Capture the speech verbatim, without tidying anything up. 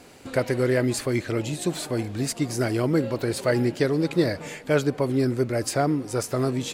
Kategoriami swoich rodziców, swoich bliskich, znajomych, bo to jest fajny kierunek, nie. Każdy powinien wybrać sam, zastanowić